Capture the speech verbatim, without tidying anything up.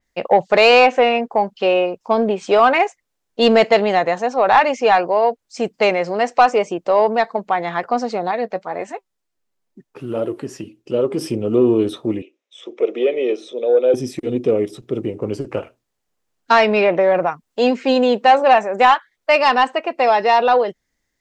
ofrecen, con qué condiciones y me terminas de asesorar y si algo, si tenés un espaciecito, me acompañas al concesionario, ¿te parece? Claro que sí, claro que sí, no lo dudes, Juli. Súper bien y es una buena decisión y te va a ir súper bien con ese carro. Ay, Miguel, de verdad, infinitas gracias. Ya te ganaste que te vaya a dar la vuelta.